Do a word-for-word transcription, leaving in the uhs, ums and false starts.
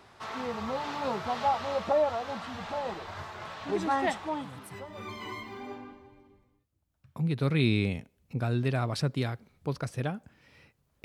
Yeah, the main wheels. I got me a pad. I want you to pad it. His name's Queen. Ongi etorri Galdera Basatiak podcastera.